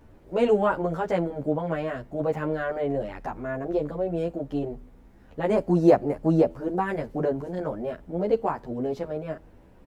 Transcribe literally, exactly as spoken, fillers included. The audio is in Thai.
ไม่รู้อะมึงเข้าใจมุมกูบ้างไหมอะกูไปทำงานเหนื่อยอะกลับมาน้ำเย็นก็ไม่มีให้กูกินแล้วเนี่ยกูเหยียบเนี่ยกูเหยียบพื้นบ้านเนี่ยกูเดินพื้นถนนเนี่ยมึงไม่ได้กวาดถูเลยใช่ไหมเนี่ย